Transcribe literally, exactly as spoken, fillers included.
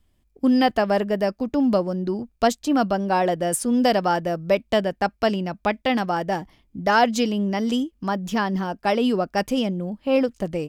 ಉನ್ನತ ವರ್ಗದ ಕುಟುಂಬವೊಂದು ಪಶ್ಚಿಮ ಬಂಗಾಳದ ಸುಂದರವಾದ ಬೆಟ್ಟದ ತಪ್ಪಲಿನ ಪಟ್ಟಣವಾದ ಡಾರ್ಜಿಲಿಂಗ್‌ನಲ್ಲಿ ಮಧ್ಯಾಹ್ನ ಕಳೆಯುವ ಕಥೆಯನ್ನು ಹೇಳುತ್ತದೆ.